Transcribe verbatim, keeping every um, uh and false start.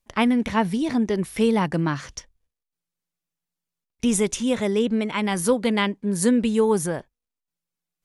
einen gravierenden Fehler gemacht. Diese Tiere leben in einer sogenannten Symbiose.